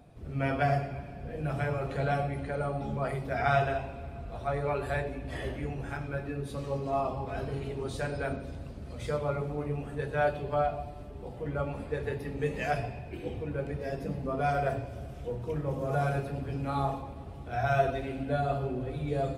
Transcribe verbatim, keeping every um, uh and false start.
أما بعد، فإن خير الكلام كلام الله تعالى، وخير الهدي هدي محمد صلى الله عليه وسلم، وشر الأمور محدثاتها، وكل محدثة بدعة، وكل بدعة ضلالة، وكل ضلالة في النار. أعاذني الله وإياكم